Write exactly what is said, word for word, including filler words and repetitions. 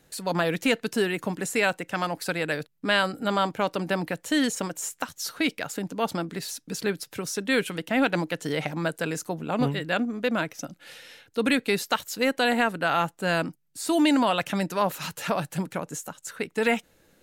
Så vad majoritet betyder är komplicerat, det kan man också reda ut. Men när man pratar om demokrati som ett statsskick, alltså inte bara som en beslutsprocedur, så vi kan ju ha demokrati i hemmet eller i skolan mm. i den bemärkelsen. Då brukar ju statsvetare hävda att eh, så minimala kan vi inte vara för att ha ett demokratiskt statsskick. Det räcker.